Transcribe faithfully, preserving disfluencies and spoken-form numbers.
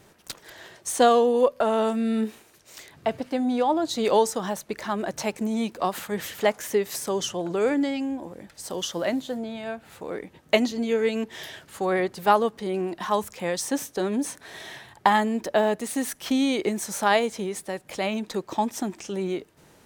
So um, epidemiology also has become a technique of reflexive social learning or social engineer for engineering for developing healthcare systems. And uh, this is key in societies that claim to constantly